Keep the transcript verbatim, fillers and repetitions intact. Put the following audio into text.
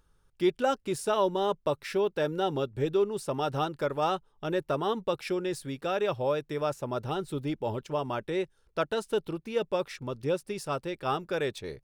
કેટલાક કિસ્સાઓમાં, પક્ષો તેમના મતભેદોનું સમાધાન કરવા અને તમામ પક્ષોને સ્વીકાર્ય હોય તેવા સમાધાન સુધી પહોંચવા માટે તટસ્થ તૃતીય પક્ષ મધ્યસ્થી સાથે કામ કરે છે.